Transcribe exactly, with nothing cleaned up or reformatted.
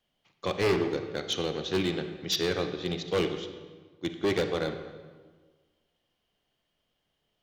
Ka e-luge peaks olema selline, mis ei eralda sinist valgust, kuid kõige parem